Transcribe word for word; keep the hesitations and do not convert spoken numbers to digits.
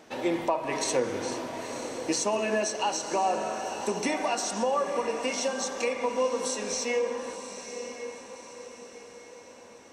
in public service. His Holiness asked God to give us more politicians capable of sincere